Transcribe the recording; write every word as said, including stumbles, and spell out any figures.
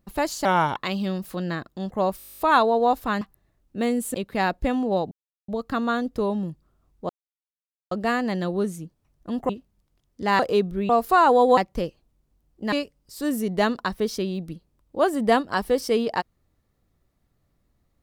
Fasha ahemfo na nkrɔfo a wɔwɔ fan mensa ekuapem wɔ Bokamanto mu wɔ Ghana na wozi nkrɔfo la ebri nkrɔfo a wɔwɔ ate na so zidam afehye yi bi wozi dam afehye yi